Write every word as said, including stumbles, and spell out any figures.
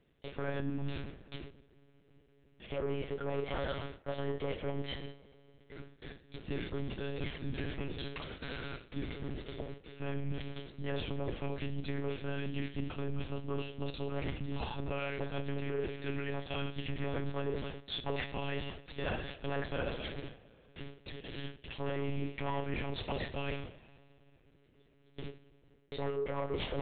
different series of different different different national founding to and you can claim with a little muscle and you have a real time you can play Spotify, yeah, like that. Play garbage on Spotify.